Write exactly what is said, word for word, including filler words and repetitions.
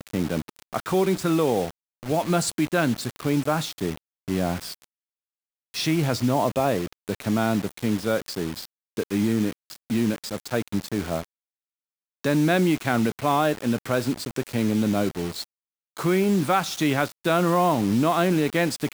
kingdom. According to law, what must be done to Queen Vashti? He asked. She has not obeyed the command of King Xerxes that the eunuchs, eunuchs have taken to her. Then Memucan replied in the presence of the king and the nobles, Queen Vashti has done wrong, not only against the